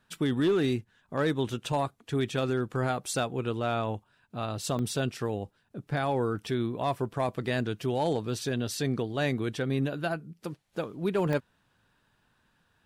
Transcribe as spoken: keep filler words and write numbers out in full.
we really are able to talk to each other, perhaps that would allow uh, some central power to offer propaganda to all of us in a single language. I mean, that the, the, we don't have